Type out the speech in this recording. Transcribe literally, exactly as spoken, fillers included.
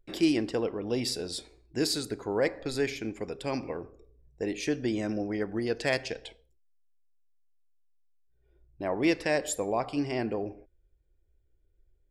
key until it releases. This is the correct position for the tumbler that it should be in when we reattach it. Now reattach the locking handle